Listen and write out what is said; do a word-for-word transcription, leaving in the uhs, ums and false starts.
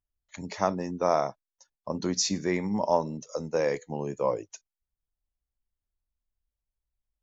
ac yn canu'n dda, ond dwyt ti ddim ond yn ddeg mlwydd oed.